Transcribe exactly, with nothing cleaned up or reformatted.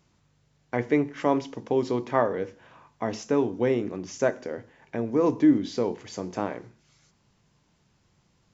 I think Trump's proposed tariffs are still weighing on the sector and will do so for some time.